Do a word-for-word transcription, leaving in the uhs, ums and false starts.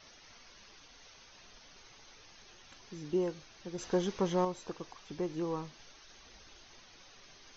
сбер расскажи пожалуйста как у тебя дела